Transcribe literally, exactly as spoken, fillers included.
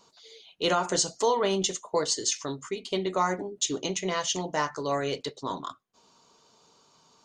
It offers a full range of courses from pre-kindergarten to International Baccalaureate Diploma.